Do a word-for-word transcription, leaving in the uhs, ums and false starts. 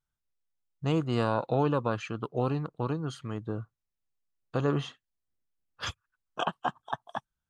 Neydi ya? O ile başlıyordu. Orin, Orinus muydu? Öyle bir şey.